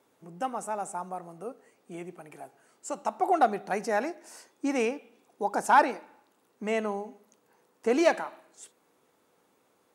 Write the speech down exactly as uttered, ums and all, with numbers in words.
ముద్ద మసాలా సాంబార్ ముందు ఏది పనికిరాదు. సో తప్పకుండా మీరు ట్రై చేయాలి. ఇది ఒకసారి నేను తెలియక